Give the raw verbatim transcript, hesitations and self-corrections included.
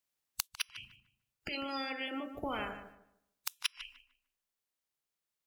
Pingo remo kwar.